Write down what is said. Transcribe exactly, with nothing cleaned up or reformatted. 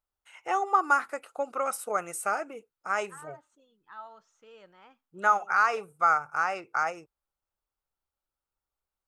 É uma marca que comprou a Sony, sabe? Ah, Aivo. sim, a O C, né? Não, Que Aiva. Ai, ai.